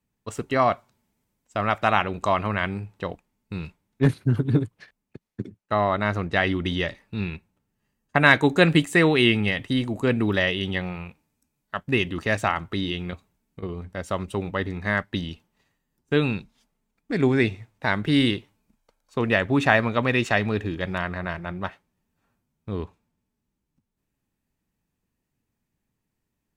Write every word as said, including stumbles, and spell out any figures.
สุดยอดสำหรับตลาดองค์กรเท่านั้นจบอืม ก็น่าสนใจอยู่ดีอ่ะอืมขนาด Google Pixel เองเนี่ยที่ Google ดูแลเองยังอัปเดตอยู่แค่สามปีเองเนอะเออแต่ Samsung ไปถึงห้าปีซึ่งไม่รู้สิถามพี่ส่วนใหญ่ผู้ใช้มันก็ไม่ได้ใช้มือถือกันนานขนาดนั้นป่ะเออ